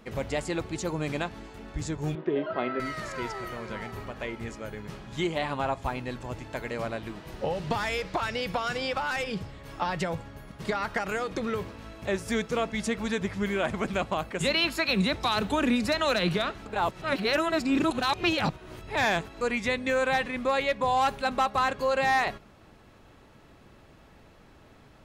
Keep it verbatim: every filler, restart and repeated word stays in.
पर जैसे लोग पीछे घूमेंगे ना, पीछे घूमते ही फाइनली स्टेज खत्म हो जाएगा, इनको पता ही नहीं इस बारे में। ये है हमारा फाइनल बहुत ही तगड़े वाला लूप। ओ भाई पानी पानी भाई आ जाओ, क्या कर रहे हो तुम लोग? ऐसे इतना पीछे कि मुझे दिख भी नहीं रहा है बंदा वाकई। यार एक सेकंड, ये पार्कोर रीजन हो रहा है क्या? यार उन्होंने जीरो ग्राफ में किया है, तो रीजन नहीं हो रहा है ड्रीम बॉय, ये बहुत लंबा पार्कोर है।